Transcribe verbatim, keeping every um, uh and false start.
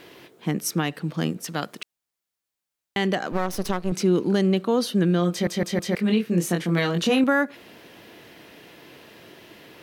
hence my complaints about the. And uh, we're also talking to Lynn Nichols from the Military Committee from the Central Maryland Chamber.